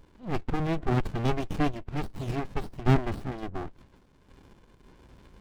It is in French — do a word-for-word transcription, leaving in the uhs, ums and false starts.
Il est connu pour être un habitué du prestigieux festival Les Fusées Beaux.